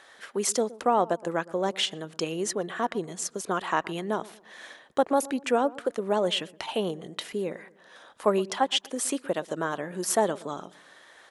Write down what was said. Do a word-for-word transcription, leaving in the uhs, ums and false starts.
We still throb at the recollection of days when happiness was not happy enough, but must be drugged with the relish of pain and fear, for he touched the secret of the matter who said of love,